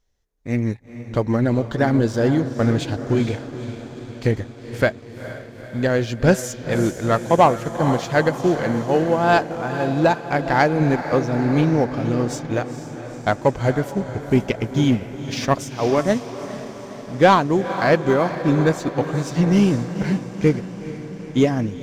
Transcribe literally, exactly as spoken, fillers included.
إمم. طب ما أنا ممكن أعمل زيه وأنا مش هاتوجع كده، ف مش بس ال العقاب على فكرة مش هدفه إن هو آآ لأ تعالوا نبقى ظالمين وخلاص، لأ، العقاب هدفه في تأديب الشخص أولًا، جعله عبرة للناس الآخرين ثانيًا كده، يعني